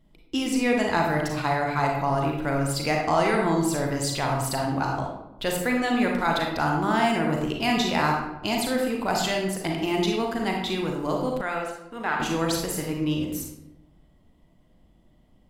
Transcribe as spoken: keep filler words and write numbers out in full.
Easier than ever to hire high-quality pros to get all your home service jobs done well. Just bring them your project online or with the Angie app, answer a few questions, and Angie will connect you with local pros who match your specific needs.